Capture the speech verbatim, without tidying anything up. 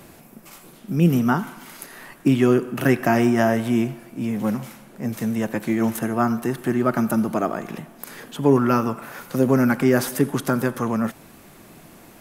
mínima, y yo recaía allí y, bueno, entendía que aquello era un Cervantes, pero iba cantando para baile. Eso por un lado. Entonces, bueno, en aquellas circunstancias, pues bueno,